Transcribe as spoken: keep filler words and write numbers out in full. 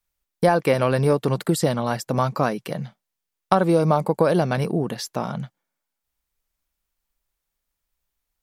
Jälkeen olen joutunut kyseenalaistamaan kaiken, arvioimaan koko elämäni uudestaan.